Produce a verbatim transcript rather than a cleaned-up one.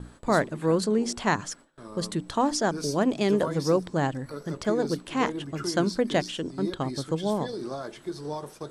Part of Rosalie's task was to toss up one end of the rope ladder until it would catch on some projection on top of the wall.